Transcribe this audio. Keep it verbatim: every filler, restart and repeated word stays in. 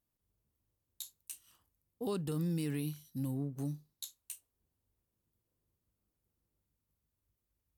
Ọdọ mmiri n'ugwu.